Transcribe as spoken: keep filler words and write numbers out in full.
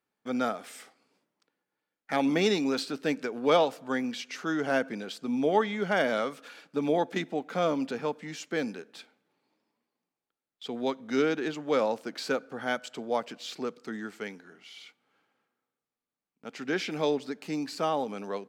enough. How meaningless to think that wealth brings true happiness. The more you have, the more people come to help you spend it. So what good is wealth except perhaps to watch it slip through your fingers? Now, tradition holds that King Solomon wrote